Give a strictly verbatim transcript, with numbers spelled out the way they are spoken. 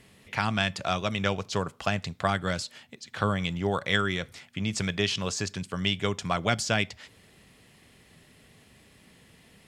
comment. Uh, let me know what sort of planting progress is occurring in your area. If you need some additional assistance from me, go to my website,